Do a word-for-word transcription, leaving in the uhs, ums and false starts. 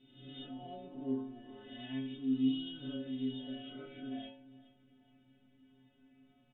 Actually, means that the structure that